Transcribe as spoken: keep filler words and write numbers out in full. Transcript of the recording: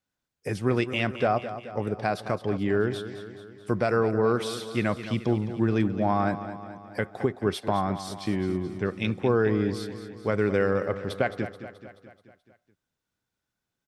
has really amped up over the past couple of years, for better or worse. You know, people really want a quick response to their inquiries, whether they're a prospective